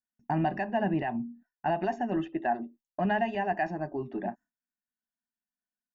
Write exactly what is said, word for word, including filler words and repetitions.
al mercat de l'Aviram, a la plaça de l'Hospital, on ara hi ha la Casa de Cultura.